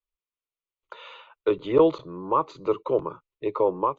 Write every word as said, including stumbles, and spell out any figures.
It jild moat der komme, ek al moat